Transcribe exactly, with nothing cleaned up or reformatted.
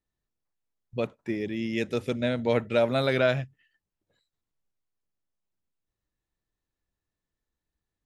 बस तेरी, ये तो सुनने में बहुत डरावना लग रहा है।